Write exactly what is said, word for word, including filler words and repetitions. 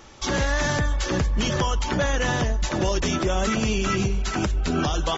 میخواد بره با دیگری قلبم